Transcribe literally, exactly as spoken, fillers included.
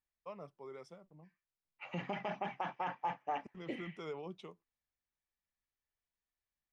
Donas podría ser, ¿no? De frente de bocho.